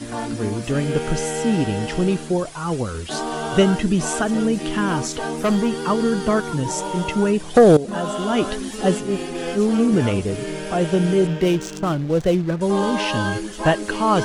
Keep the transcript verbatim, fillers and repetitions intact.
during the preceding twenty-four hours, then to be suddenly cast from the outer darkness into a hole as light as if illuminated by the midday sun was a revelation that caused